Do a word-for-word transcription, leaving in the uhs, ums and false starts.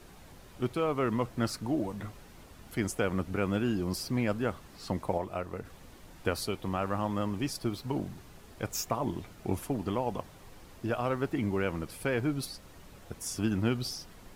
Utöver Mörtnäs gård finns det även ett bränneri och en smedja som Karl ärver. Dessutom ärver han en visthusbod, ett stall och en foderlada. I arvet ingår även ett fähus, ett svinhus,